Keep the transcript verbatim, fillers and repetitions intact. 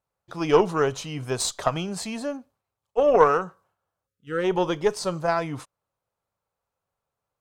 overachieve this coming season, or you're able to get some value